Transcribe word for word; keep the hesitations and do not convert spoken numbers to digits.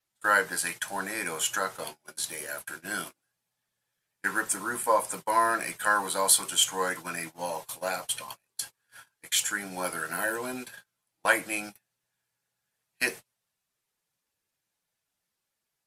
described as a tornado struck on Wednesday afternoon. It ripped the roof off the barn. A car was also destroyed when a wall collapsed on it. Extreme weather in Ireland. Lightning hit